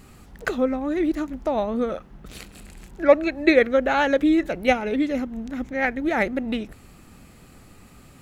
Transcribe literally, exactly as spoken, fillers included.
ขอร้องให้พี่ทำต่อเถอะลดเงินเดือนก็ได้แล้วพี่สัญญาเลยพี่จะทำทำงานทุกอย่างให้มันดี